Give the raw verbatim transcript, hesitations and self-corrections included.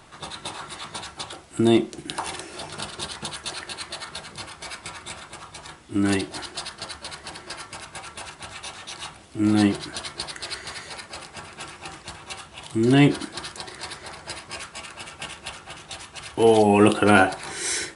Nej. Nej. Nej. Nej. Oh, look at that.